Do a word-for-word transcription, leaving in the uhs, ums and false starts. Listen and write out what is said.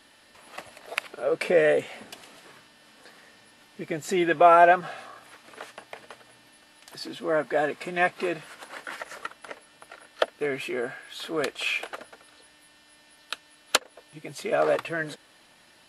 Okay, you can see the bottom. This is where I've got it connected. There's your switch. You can see how that turns.